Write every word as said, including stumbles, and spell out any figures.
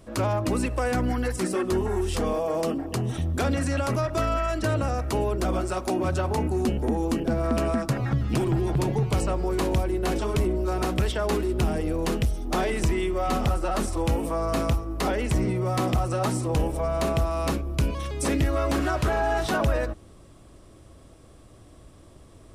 Kuzipaya munesi solution ganizira kabanja lako nabanza kubacha bokukunda mulungu pokupasa moyo wali nacho lingana pressure uli nayo aiziva azasova aiziva azasova siniwe una pressure we